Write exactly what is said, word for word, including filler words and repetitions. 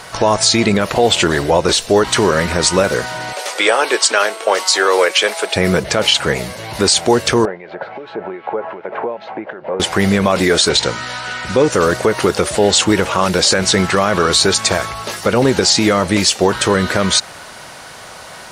cloth seating upholstery, while the Sport Touring has leather. Beyond its nine point oh inch infotainment touchscreen, the Sport Touring is exclusively equipped with a twelve speaker Bose premium audio system. Both are equipped with the full suite of Honda Sensing driver assist tech, but only the C R V Sport Touring comes